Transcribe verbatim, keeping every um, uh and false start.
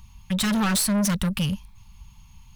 বীৰ্য ধৰ্ষণ যেটো কি